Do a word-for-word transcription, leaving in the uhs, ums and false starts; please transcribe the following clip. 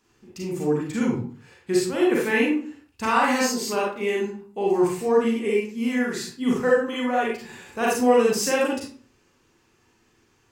nineteen forty-two. His claim to fame, Ty hasn't slept in over forty-eight years. You heard me right. That's more than seventy.